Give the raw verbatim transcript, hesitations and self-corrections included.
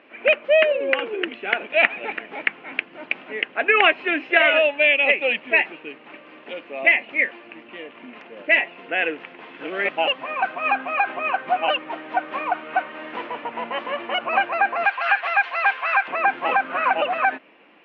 You shot it. I knew I should have shot it. Oh, man, I was hey, so interesting. That's awesome. Cash, here. You can't keep that. Cash. That is great.